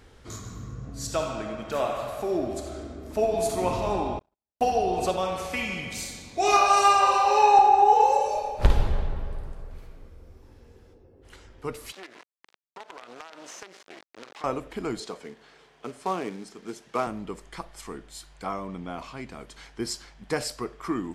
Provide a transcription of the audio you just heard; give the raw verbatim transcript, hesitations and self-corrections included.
Stumbling in the dark, he falls, falls through a hole, falls among thieves. Whoa! But phew, Bobolan lands safely in a pile of pillow stuffing and finds that this band of cutthroats down in their hideout, this desperate crew,